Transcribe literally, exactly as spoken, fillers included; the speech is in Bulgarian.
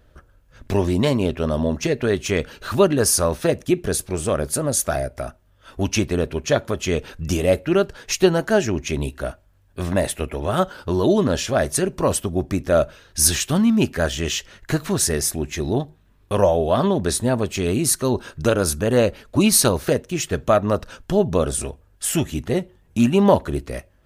Провинението на момчето е, че хвърля салфетки през прозореца на стаята. Учителят очаква, че директорът ще накаже ученика. Вместо това, Лауна Швайцер просто го пита: «Защо не ми кажеш какво се е случило?» Роуан обяснява, че е искал да разбере кои салфетки ще паднат по-бързо – сухите или мокрите.